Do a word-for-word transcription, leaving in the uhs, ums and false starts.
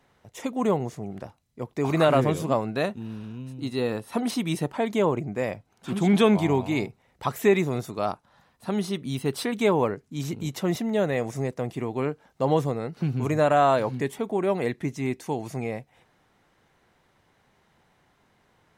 최고령 우승입니다. 역대 우리나라 아, 선수 가운데 음. 이제 삼십이 세 팔 개월인데 종전 기록이 아. 박세리 선수가 삼십이 세 칠 개월 이천십 년에 우승했던 기록을 넘어서는 우리나라 역대 최고령 엘피지 투어 우승에